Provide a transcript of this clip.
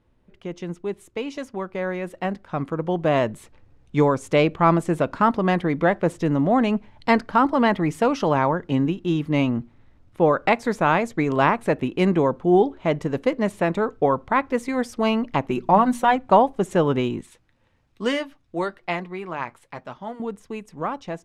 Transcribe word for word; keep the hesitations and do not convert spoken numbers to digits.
kitchens with spacious work areas and comfortable beds. Your stay promises a complimentary breakfast in the morning and complimentary social hour in the evening. For exercise, relax at the indoor pool, head to the fitness center, or practice your swing at the on-site golf facilities. Live, work, and relax at the Homewood Suites Rochester.